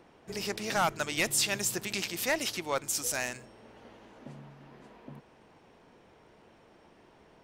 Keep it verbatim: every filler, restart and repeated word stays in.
Wirklicher Piraten, aber jetzt scheint es da wirklich gefährlich geworden zu sein.